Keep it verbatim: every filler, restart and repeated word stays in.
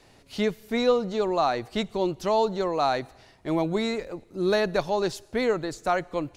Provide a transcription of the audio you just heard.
He filled your life. He controlled your life. And when we let the Holy Spirit start controlling